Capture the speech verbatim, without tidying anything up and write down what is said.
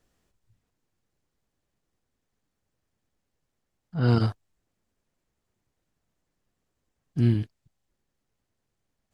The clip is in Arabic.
اه. امم.